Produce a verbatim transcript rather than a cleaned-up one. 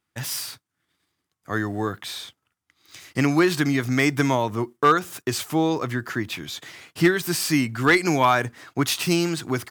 Yes, are your works. In wisdom you have made them all. The earth is full of your creatures. Here's the sea, great and wide, which teems with